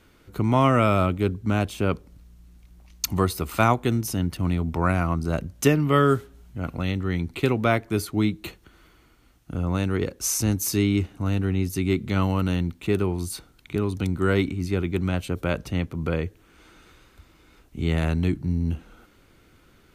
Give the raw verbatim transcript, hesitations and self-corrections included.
Kamara, good matchup versus the Falcons. Antonio Brown's at Denver. Got Landry and Kittle back this week. Uh, Landry at Cincy. Landry needs to get going, and Kittle's Kittle's been great. He's got a good matchup at Tampa Bay. Yeah, Newton